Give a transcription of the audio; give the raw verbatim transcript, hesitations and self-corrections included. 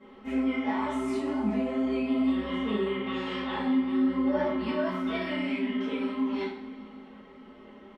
Lost to believe I know what you're thinking.